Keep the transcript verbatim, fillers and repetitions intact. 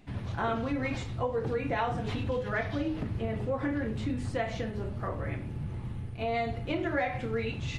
Um, we reached over three thousand people directly in four hundred two sessions of programming. And indirect reach